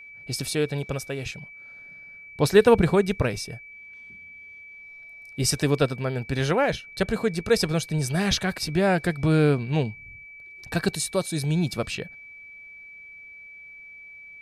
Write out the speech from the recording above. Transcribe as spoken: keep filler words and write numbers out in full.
если все это не по-настоящему. После этого приходит депрессия. Если ты вот этот момент переживаешь, у тебя приходит депрессия, потому что ты не знаешь, как себя, как бы, ну, как эту ситуацию изменить вообще.